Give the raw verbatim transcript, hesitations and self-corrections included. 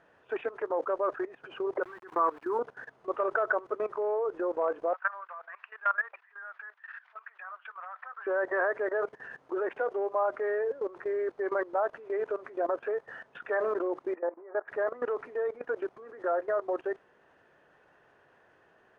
Session के मौका पर फीस वसूल करने के बावजूद मुतलका कंपनी को जो वाजिबात है वो अदा नहीं किए जा रहे, जिसकी वजह से उनकी जानब से मरासला भेजा गया है कि अगर गुज़श्ता दो माह के उनकी पेमेंट ना की गई तो उनकी जानब से स्कैनिंग रोक दी जाएगी। अगर स्कैनिंग रोकी जाएगी तो जितनी भी गाड़ियाँ और मोटरसाइकिल